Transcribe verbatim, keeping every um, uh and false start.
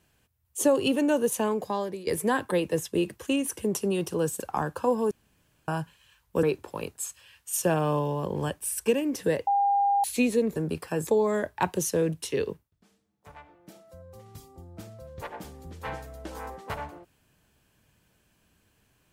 So even though the sound quality is not great this week, please continue to listen to our co-host uh, with great points. So let's get into it. Season because for episode two.